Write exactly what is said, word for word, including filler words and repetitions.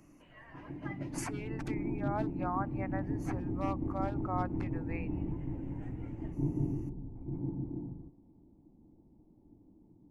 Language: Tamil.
சேல்விழியால் யான் எனது செல்வாக்கால் காத்திடுவேன்.